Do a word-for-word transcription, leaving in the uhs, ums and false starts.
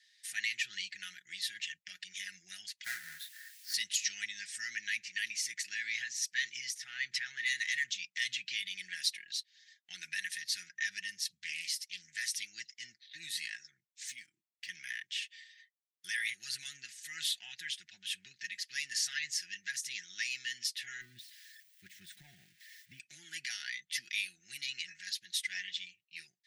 financial and economic research at Buckingham Wells Partners. Since joining the firm in nineteen ninety-six, Larry has spent his time, talent, and energy educating investors on the benefits of evidence-based investing with enthusiasm few can match. Larry was among the first authors to publish a book that explained the science of investing in layman's terms, which was called The Only Guide to a Winning Investment Strategy You'll